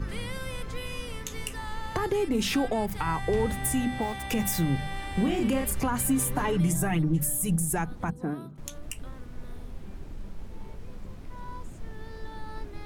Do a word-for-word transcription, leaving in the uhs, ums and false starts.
Tade dey show off our old teapot kettle wey get classy style design with zigzag pattern.